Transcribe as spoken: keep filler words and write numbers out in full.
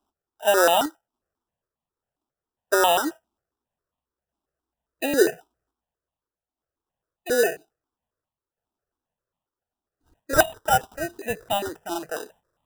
Ö, Ö, Ö, Ö. Let's start this with example.